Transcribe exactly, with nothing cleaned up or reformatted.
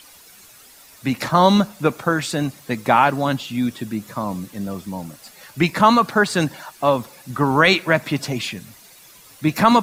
Become the person that God wants you to become in those moments. Become a person of great reputation. Become a